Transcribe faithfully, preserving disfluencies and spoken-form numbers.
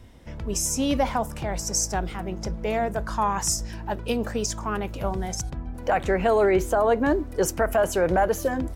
We see the healthcare system having to bear the costs of increased chronic illness. Doctor Hilary Seligman is professor of medicine